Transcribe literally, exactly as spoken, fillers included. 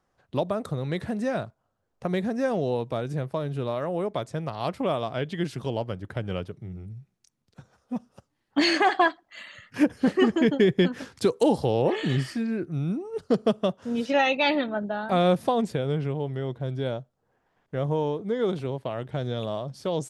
老板可能没看见，他没看见我把这钱放进去了，然后我又把钱拿出来了，哎，这个时候老板就看见了，就嗯，就哦吼，你是嗯，你是来干什么的？呃，放钱的时候没有看见，然后那个的时候反而看见了，笑死